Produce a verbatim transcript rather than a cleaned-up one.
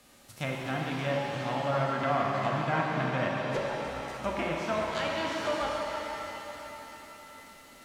Okay, time to get all our other dogs. I'll be back in a bit. Okay, so I just